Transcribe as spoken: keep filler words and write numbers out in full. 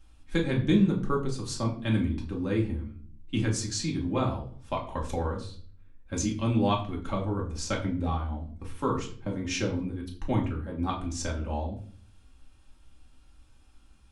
If it had been the purpose of some enemy to delay him, he had succeeded well, thought Carthoris, as he unlocked the cover of the second dial, the first having shown that its pointer had not been set at all.